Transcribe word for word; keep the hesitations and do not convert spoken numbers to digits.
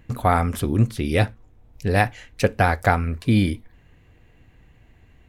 ความสูญเสียและชะตากรรมที่